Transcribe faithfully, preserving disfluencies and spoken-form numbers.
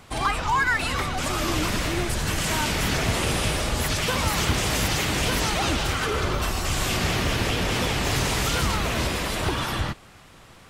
I order you!